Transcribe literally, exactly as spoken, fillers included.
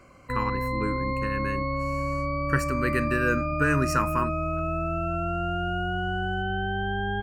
Cardiff, Luton came in. Preston Wigan didn't. Burnley, Southampton.